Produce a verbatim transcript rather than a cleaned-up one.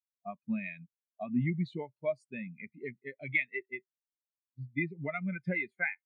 uh, plan. Uh, the Ubisoft Plus thing. If, if, if again, it, it these what I'm going to tell you is fact.